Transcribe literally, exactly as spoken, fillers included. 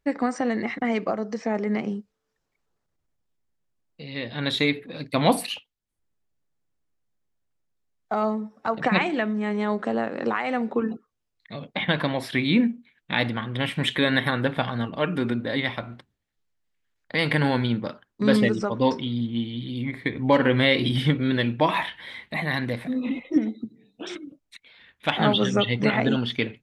فكرك مثلا احنا هيبقى رد فعلنا ايه؟ إيه، انا شايف كمصر. اه، او احنا كعالم يعني، او كالعالم كله. احنا كمصريين عادي، ما عندناش مشكلة ان احنا ندافع عن الارض ضد اي حد، ايا كان هو مين بقى، امم بشري بالظبط. فضائي بر مائي من البحر، احنا هندافع. فاحنا اه مش مش بالظبط، دي هيكون عندنا حقيقة. مشكلة.